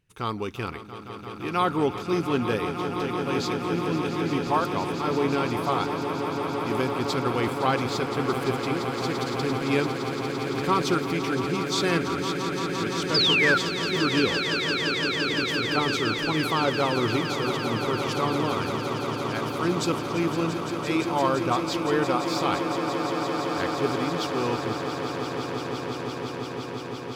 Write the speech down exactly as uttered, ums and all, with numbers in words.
Conway County. The inaugural Cleveland Days will take place at Cleveland Community Park off Highway ninety-five. The event gets underway Friday, September fifteenth at six to ten p.m. The concert featuring Heath Sanders with special guest Peter Dill. Tickets for the concert are twenty-five dollars each, so it's been purchased online at friends of cleveland a r dot square dot site. Activities will continue.